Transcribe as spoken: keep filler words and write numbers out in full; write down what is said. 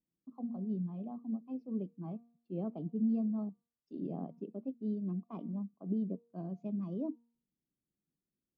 Nó không có gì mấy đâu, không có khách du lịch mấy, chủ yếu là cảnh thiên nhiên thôi. Chị, ờ, chị có thích đi ngắm cảnh không? Có đi được, ờ, xe máy không?